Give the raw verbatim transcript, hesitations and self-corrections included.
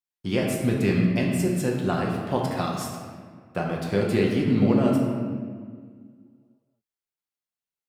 Jetzt mit dem N Z Z Live Podcast. Damit hört ihr jeden Monat